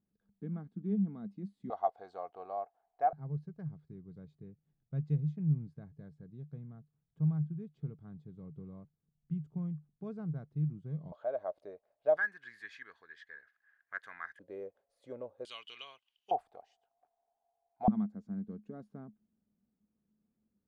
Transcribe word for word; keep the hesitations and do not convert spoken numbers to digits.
به محدوده حمایتی سی و هفت هزار دلار در اواسط هفته گذشته و جهش نوزده درصدی قیمت تا محدوده چهل و پنج هزار دلار، بیت کوین بازم در طی روزهای آخر هفته روند ریزشی به خودش گرفت و تا محدوده سی و نه هزار دلار افت داشت. محمد حسن دادجو هستم.